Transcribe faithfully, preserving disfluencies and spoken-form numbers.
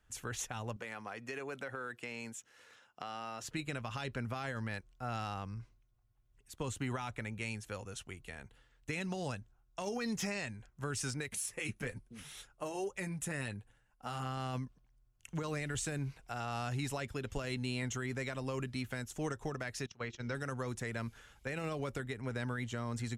versus Alabama. I did it with the Hurricanes. Uh, speaking of a hype environment, um, it's supposed to be rocking in Gainesville this weekend. Dan Mullen, oh and ten versus Nick Saban. oh and ten. Um, Will Anderson, uh, he's likely to play, knee injury. They got a loaded defense. Florida quarterback situation. They're going to rotate him. They don't know what they're getting with Emory Jones. He's a